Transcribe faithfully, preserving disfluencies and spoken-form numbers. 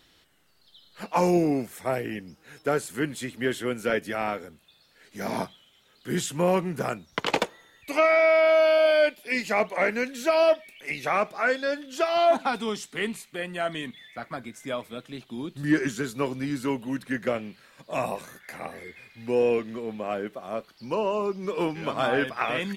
Oh, fein. Das wünsche ich mir schon seit Jahren. Ja, bis morgen dann. Dreht! Ich hab einen Job! Ich hab einen Job! Du spinnst, Benjamin. Sag mal, geht's dir auch wirklich gut? Mir ist es noch nie so gut gegangen. Ach, Karl, morgen um halb acht, morgen um ja, halb acht.